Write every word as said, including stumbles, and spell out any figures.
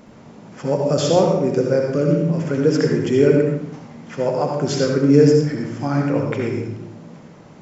For assault with a weapon, offenders can be jailed for up to seven years and fined or caned.